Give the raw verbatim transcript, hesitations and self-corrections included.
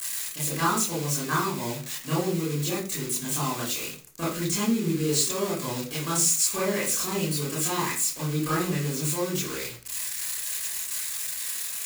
If the Gospel was a novel, no one would object to its mythology. But pretending to be historical, it must square its claims with the facts, or be branded as a forgery.